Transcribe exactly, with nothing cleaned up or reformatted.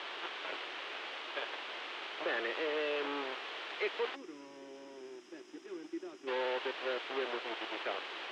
Bene, ehm, e con abbiamo invitato per due motivi, diciamo.